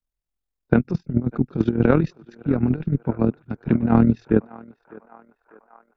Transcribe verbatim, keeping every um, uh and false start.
Tento snímek ukazuje realistický a moderní pohled na kriminální svět.